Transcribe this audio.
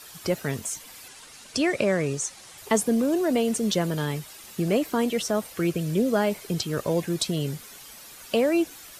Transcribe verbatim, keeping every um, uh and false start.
Difference. Dear Aries, as the moon remains in Gemini, you may find yourself breathing new life into your old routine. Aries,